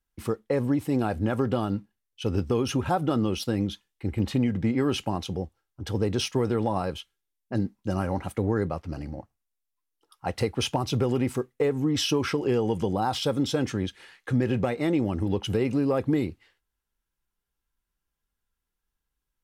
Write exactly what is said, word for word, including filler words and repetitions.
for everything I've never done, so that those who have done those things can continue to be irresponsible until they destroy their lives, and then I don't have to worry about them anymore. I take responsibility for every social ill of the last seven centuries committed by anyone who looks vaguely like me,